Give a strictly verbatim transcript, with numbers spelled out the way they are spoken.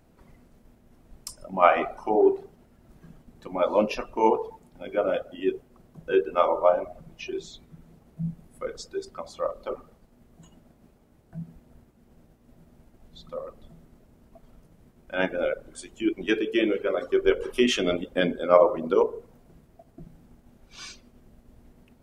my code to my launcher code. And I'm gonna add another line, which is fetch test constructor. Start. And I'm gonna execute, and yet again we're gonna get the application in, in another window.